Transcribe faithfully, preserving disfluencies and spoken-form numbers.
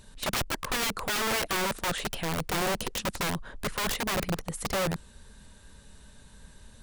She put the queer, corduroy armful she carried down the kitchen floor before she went into the sitting room.